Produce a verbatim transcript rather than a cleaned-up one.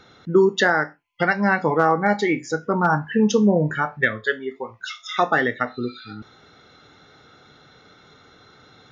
ดูจากพนักงานของเราน่าจะอีกสักประมาณครึ่งชั่วโมงครับเดี๋ยวจะมีคนเข้าไปเลยครับคุณลูกค้า